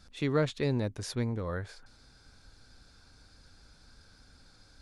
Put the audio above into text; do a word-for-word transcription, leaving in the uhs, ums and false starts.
She rushed in at the swing doors.